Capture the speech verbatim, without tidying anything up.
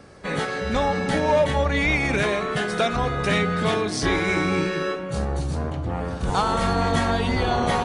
Non può morire stanotte così. Ah,